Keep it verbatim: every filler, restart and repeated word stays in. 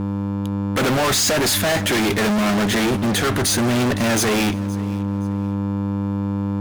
But a more satisfactory etymology interprets the name as a